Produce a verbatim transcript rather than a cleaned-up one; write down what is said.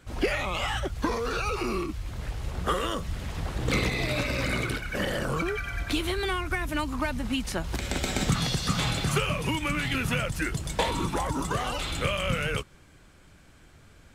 Huh? Give him an autograph and I'll go grab the pizza. So, who am I making this out to? All right.